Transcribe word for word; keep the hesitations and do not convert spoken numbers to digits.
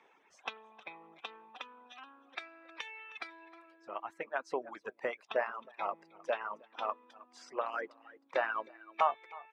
So I think that's all with the pick. Down, up, down, up, slide, down, up,